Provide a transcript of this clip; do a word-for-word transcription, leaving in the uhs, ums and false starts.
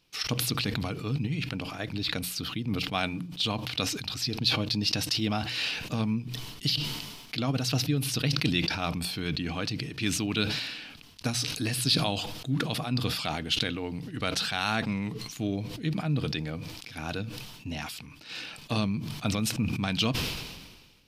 Stopp zu klicken, weil, oh, nee, ich bin doch eigentlich ganz zufrieden mit meinem Job, das interessiert mich heute nicht, das Thema. Ähm, ich glaube, das, was wir uns zurechtgelegt haben für die heutige Episode, das lässt sich auch gut auf andere Fragestellungen übertragen, wo eben andere Dinge gerade nerven. Ähm, ansonsten mein Job.